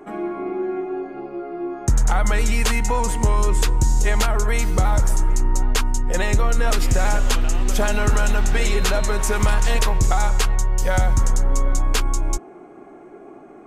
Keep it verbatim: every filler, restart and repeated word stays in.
I make Yeezy boost moves in my Reeboks. It ain't gon' never stop. Tryna run a billion up until my ankle pop. Yeah.